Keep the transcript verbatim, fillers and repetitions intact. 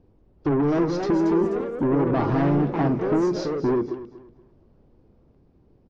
The Wales team were behind on points with